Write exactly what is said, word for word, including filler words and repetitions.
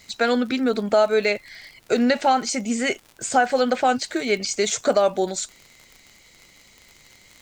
Ben onu bilmiyordum. Daha böyle önüne falan işte dizi sayfalarında falan çıkıyor yani işte şu kadar bonus